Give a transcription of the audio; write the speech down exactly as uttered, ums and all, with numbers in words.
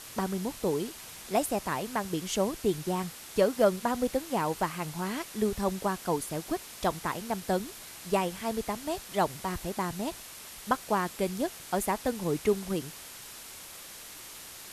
ba mươi mốt tuổi, lái xe tải mang biển số Tiền Giang, chở gần ba mươi tấn gạo và hàng hóa lưu thông qua cầu Xẻo Quýt trọng tải năm tấn, dài hai mươi tám mét, rộng ba phẩy ba mét, bắc qua kênh Nhất ở xã Tân Hội Trung, huyện